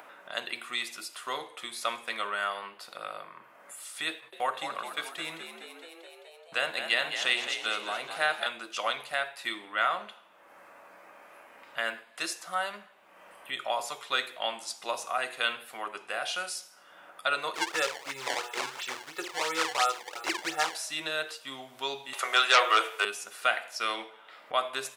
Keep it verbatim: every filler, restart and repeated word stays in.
and increase the stroke to something around um, fourteen or fifteen. Then again change the line cap and the joint cap to round. And this time you also click on this plus icon for the dashes. I don't know if you have been more into the tutorial, but if you have seen it, you will be familiar with this effect. So what this